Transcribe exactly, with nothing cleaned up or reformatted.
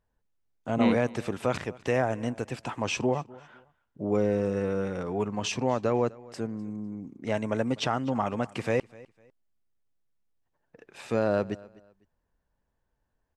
انا امم. وقعت في الفخ بتاع ان انت تفتح مشروع و... والمشروع دوت م، يعني ما لمتش عنه معلومات كفاية. فبت...